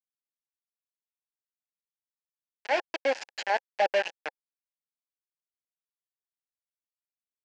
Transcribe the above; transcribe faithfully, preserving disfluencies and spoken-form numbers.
Я тебя сейчас подожду.